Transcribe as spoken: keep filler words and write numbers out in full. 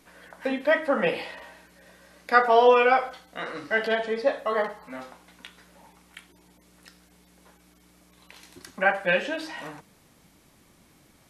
Who you pick for me? Can I follow it up? Mm-mm. Or can I taste it? Okay. No. Did I finish this? Mm.